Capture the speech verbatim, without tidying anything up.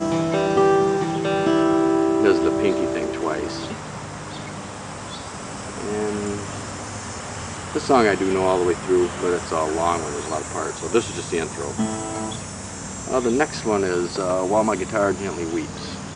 Does the pinky thing twice. And this song I do know all the way through, but it's a long one, there's a lot of parts, so this is just the intro. Uh, the next one is uh, While My Guitar Gently Weeps.